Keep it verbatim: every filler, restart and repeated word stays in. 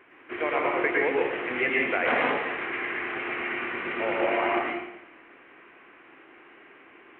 Start up on big wall in the engine bay. Oh,